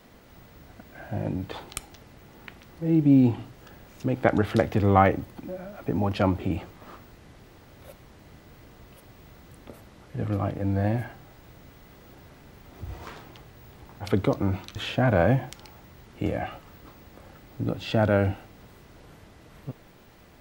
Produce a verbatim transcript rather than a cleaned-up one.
and maybe make that reflected light a bit more jumpy. Bit of light in there. I've forgotten the shadow here. We've got shadow